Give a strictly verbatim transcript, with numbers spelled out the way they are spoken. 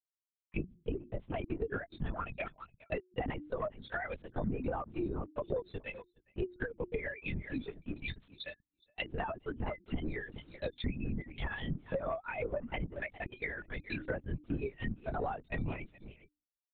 I think this might be the direction I want to go. But then I still wasn't sure. I was like, oh, maybe I'll do the whole shebang. It's group Berry and fusion, fusion, fusion. And so that was about ten years of training. And so I went ahead into my second year of my youth residency and spent a lot of time meeting